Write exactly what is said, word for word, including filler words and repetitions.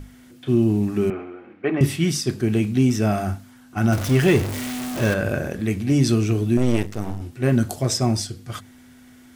Tout le bénéfice que l'Église a, en a tiré. Euh, L'Église aujourd'hui est en pleine croissance.